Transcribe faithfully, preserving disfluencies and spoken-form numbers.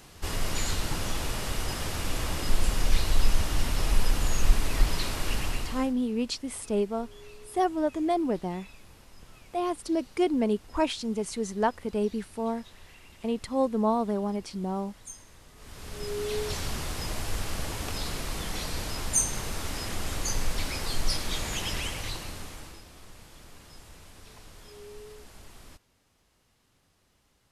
Time he reached the stable, several of the men were there. They asked him a good many questions as to his luck the day before, and he told them all they wanted to know.